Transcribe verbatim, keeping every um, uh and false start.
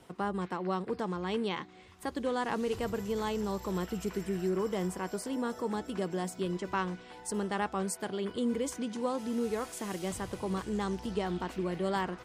mata uang utama lainnya. Satu dolar Amerika bernilai nol koma tujuh tujuh euro dan seratus lima koma satu tiga yen Jepang. Sementara pound sterling Inggris dijual di New York seharga satu koma enam tiga empat dua dolar.